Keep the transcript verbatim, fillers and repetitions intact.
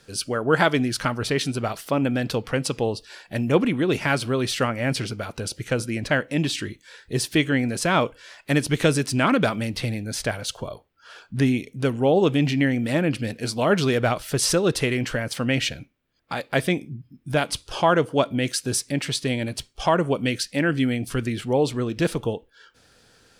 is where we're having these conversations about fundamental principles, and nobody really has really strong answers about this because the entire industry is figuring this out. And it's because it's not about maintaining the status quo. The, the role of engineering management is largely about facilitating transformation. I, I think that's part of what makes this interesting, and it's part of what makes interviewing for these roles really difficult.